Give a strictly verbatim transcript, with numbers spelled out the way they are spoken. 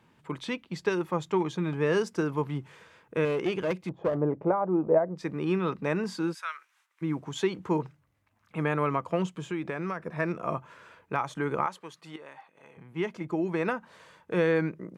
politik, i stedet for at stå i sådan et vadested, hvor vi øh, ikke rigtig tør melde klart ud, hverken til den ene eller den anden side, som vi jo kunne se på Emmanuel Macrons besøg i Danmark, at han og Lars Løkke Rasmussen, de er øh, virkelig gode venner. Øh,